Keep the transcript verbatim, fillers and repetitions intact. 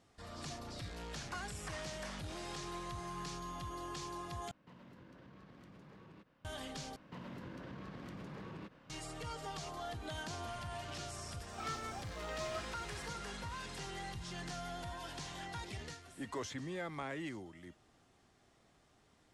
είκοσι μία Μαΐου λοιπόν.